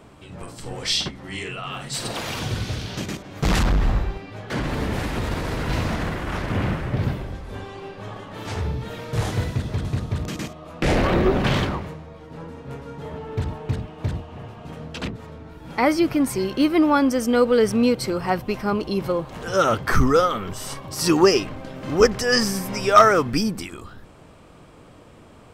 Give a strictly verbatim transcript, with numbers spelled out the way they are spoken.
And before she realized, as you can see, even ones as noble as Mewtwo have become evil. Ugh, crumbs. So wait, what does the R O B do?